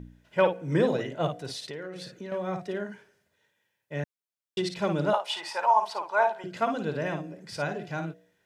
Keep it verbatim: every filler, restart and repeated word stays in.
help Millie up the stairs, you know, out there. And she's coming up. She said, oh, I'm so glad to be coming today. I'm excited, kind of